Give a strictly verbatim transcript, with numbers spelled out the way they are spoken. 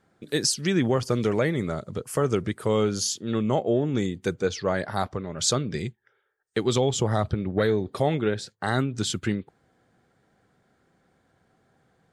It's really worth underlining that a bit further because, you know, not only did this riot happen on a Sunday, it was also happened while Congress and the Supreme